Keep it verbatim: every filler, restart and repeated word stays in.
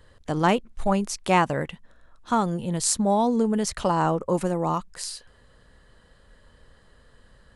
The light points gathered, hung in a small luminous cloud over the rocks.